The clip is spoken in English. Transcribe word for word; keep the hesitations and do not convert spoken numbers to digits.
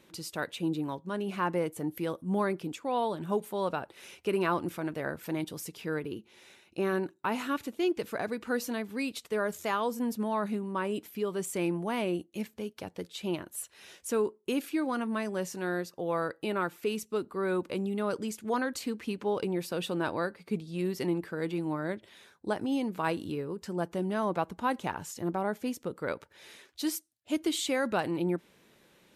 to start changing old money habits and feel more in control and hopeful about getting out in front of their financial security. And I have to think that for every person I've reached, there are thousands more who might feel the same way if they get the chance. So if you're one of my listeners or in our Facebook group and you know at least one or two people in your social network who could use an encouraging word, let me invite you to let them know about the podcast and about our Facebook group. Just hit the share button in your